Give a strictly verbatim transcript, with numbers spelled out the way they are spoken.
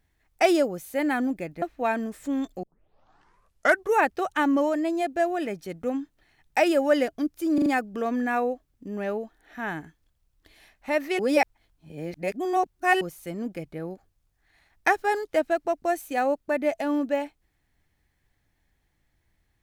eye wòsena nu geɖe, eƒoa nu fũu o. Eɖoa to amewo nenye be wole dze ɖom eye wole ŋutinya gblɔm na wo nɔewo hã. Xeviwoe ɖeguno ka wòse nu geɖewo. Eƒe nuteƒekpɔkpɔ siawo kpe ɖe eŋu be